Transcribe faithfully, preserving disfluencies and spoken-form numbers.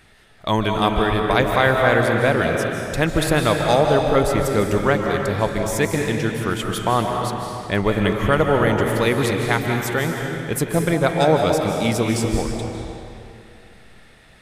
Owned and operated by firefighters and veterans, ten percent of all their proceeds go directly to helping sick and injured first responders. And with an incredible range of flavors and caffeine strength, it's a company that all of us can easily support.